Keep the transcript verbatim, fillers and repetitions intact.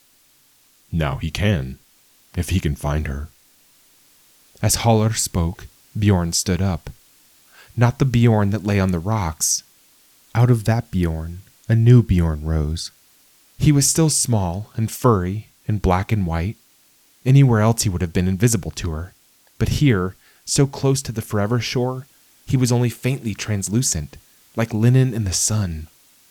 Now he can, if he can find her. As Haller spoke, Bjorn stood up. Not the Bjorn that lay on the rocks. Out of that Bjorn, a new Bjorn rose. He was still small and furry and black and white. Anywhere else he would have been invisible to her, but here, so close to the forever shore, he was only faintly translucent, like linen in the sun.